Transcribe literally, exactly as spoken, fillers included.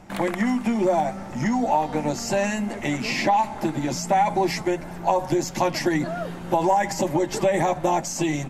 When you do that, you are going to send a shock to the establishment of this country, the likes of which they have not seen.